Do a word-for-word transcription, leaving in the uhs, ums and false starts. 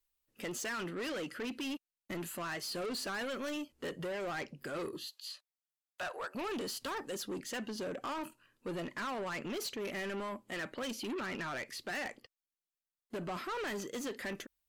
can sound really creepy and fly so silently that they're like ghosts. But we're going to start this week's episode off with an owl-like mystery animal in a place you might not expect. The Bahamas is a country